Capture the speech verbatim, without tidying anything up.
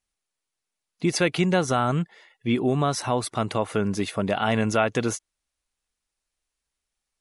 Die zwei Kinder sahen, wie Omas Hauspantoffeln sich von der einen Seite des